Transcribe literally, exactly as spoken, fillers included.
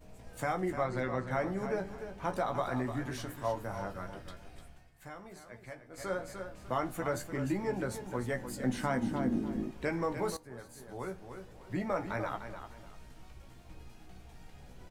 Fermi war selber kein Jude, hatte aber eine jüdische Frau geheiratet. Fermis Erkenntnisse waren für das Gelingen des Projekts entscheidend, denn man wusste jetzt wohl, wie man eine